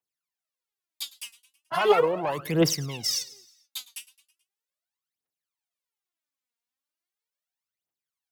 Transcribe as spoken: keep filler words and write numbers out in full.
Ha lara ụlọ ekeresimesi.